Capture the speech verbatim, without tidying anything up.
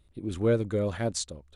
It was where the girl had stopped.